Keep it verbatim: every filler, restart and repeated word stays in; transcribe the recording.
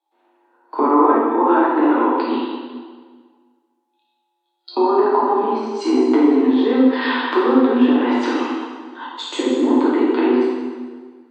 Korowal bohater ogni. У такому місці, де він жив, було дуже весело. Щодня туди приїздили